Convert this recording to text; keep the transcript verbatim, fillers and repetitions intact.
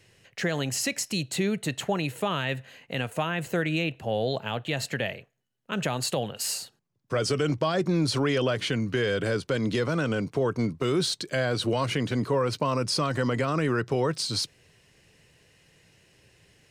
trailing sixty-two to twenty-five in a five thirty-eight poll out yesterday. I'm John Stolnis. President Biden's re-election bid has been given an important boost, as Washington correspondent Sagar Meghani reports.